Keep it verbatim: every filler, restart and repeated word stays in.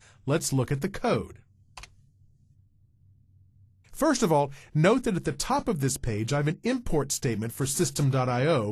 Let's look at the code. First of all, note that at the top of this page I have an import statement for system dot I O